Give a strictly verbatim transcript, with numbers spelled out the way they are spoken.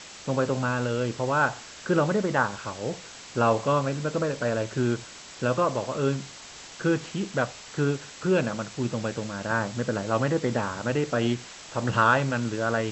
ตรงไปตรงมาเลยเพราะว่าคือเราไม่ได้ไปด่าเขาเราก็ไม่ก็ไม่ได้ไปอะไรคือแล้วก็บอกว่าเออคือที่แบบคือเพื่อนอ่ะมันคุยตรงไปตรงมาได้ไม่เป็นไรเราไม่ได้ไปด่าไม่ได้ไปทำร้ายมันหรืออะไร